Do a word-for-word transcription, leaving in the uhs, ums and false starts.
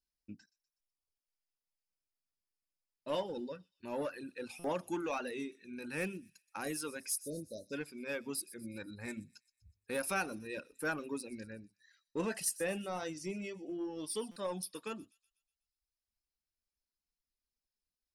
انت اه والله، ما هو ال- الحوار كله على ايه؟ ان الهند عايزه باكستان تعترف ان هي جزء من الهند. هي فعلا هي فعلا جزء من الهند، وباكستان عايزين يبقوا سلطة مستقلة.